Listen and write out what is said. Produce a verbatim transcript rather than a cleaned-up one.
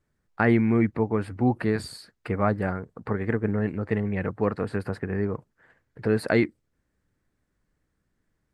Hay muy pocos buques que vayan, porque creo que no, hay- no tienen ni aeropuertos estas que te digo. Entonces hay,